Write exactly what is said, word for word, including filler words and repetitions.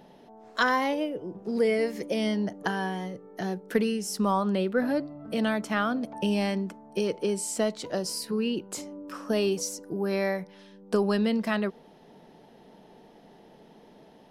I live in a, a pretty small neighborhood in our town, and it is such a sweet place where the women kind of